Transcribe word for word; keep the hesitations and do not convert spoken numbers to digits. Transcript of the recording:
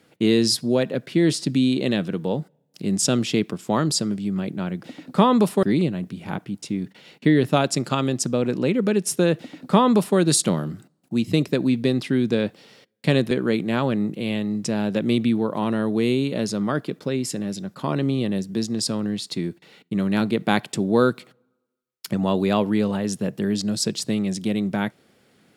is what appears to be inevitable in some shape or form. Some of you might not agree. Calm before agree, and I'd be happy to hear your thoughts and comments about it later, but it's the calm before the storm. We think that we've been through the kind of that right now, and and uh, that maybe we're on our way as a marketplace and as an economy and as business owners to, you know, now get back to work. And while we all realize that there is no such thing as getting back